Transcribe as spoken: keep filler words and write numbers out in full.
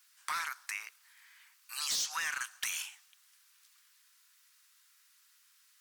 parte ni suerte.